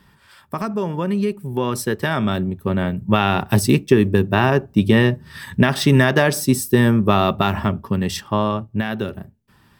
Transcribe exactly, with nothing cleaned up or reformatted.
فقط به عنوان یک واسطه عمل میکنن و از یک جای به بعد دیگه نقشی نه در سیستم و برهم کنش ها ندارن.